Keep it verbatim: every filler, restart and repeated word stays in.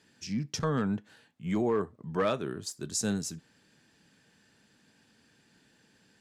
You turned your brothers, the descendants of